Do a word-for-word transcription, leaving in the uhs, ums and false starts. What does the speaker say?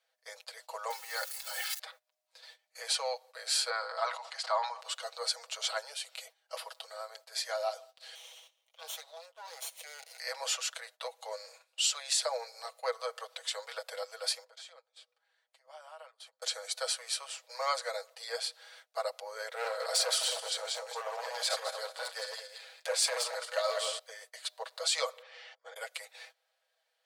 entre Colombia y la EFTA. Eso es uh, algo que estábamos buscando hace muchos años y que afortunadamente se ha dado. Lo segundo es que hemos suscrito con Suiza un acuerdo de protección bilateral de las inversiones, que va a dar a los inversionistas suizos nuevas garantías para poder uh, hacer sus inversiones en Colombia y desarrollar desde ahí terceros mercados de exportación. De manera que